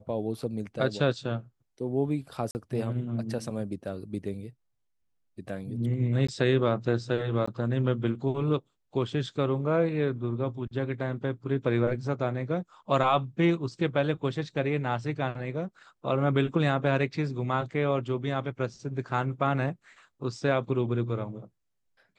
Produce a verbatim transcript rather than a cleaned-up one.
पाव वो सब मिलता है अच्छा बहुत। अच्छा। तो वो भी खा सकते हैं हम, अच्छा हम्म। समय बिता बीतेंगे बिताएंगे। हम्म, नहीं सही बात है, सही बात है। नहीं मैं बिल्कुल कोशिश करूंगा ये दुर्गा पूजा के टाइम पे पूरे परिवार के साथ आने का। और आप भी उसके पहले कोशिश करिए नासिक आने का। और मैं बिल्कुल यहाँ पे हर एक चीज घुमा के और जो भी यहाँ पे प्रसिद्ध खान पान है उससे आपको रूबरू कराऊंगा।